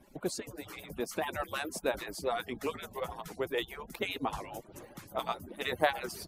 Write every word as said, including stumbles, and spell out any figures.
focusing the, the standard lens that is uh, included with the U K model. Uh, it has